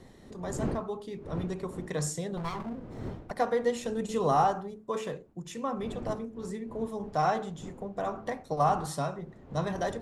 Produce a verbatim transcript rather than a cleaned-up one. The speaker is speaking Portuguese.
mas acabou que, à medida que eu fui crescendo, não, acabei deixando de lado e, poxa, ultimamente eu tava inclusive com vontade de comprar um teclado, sabe? Na verdade,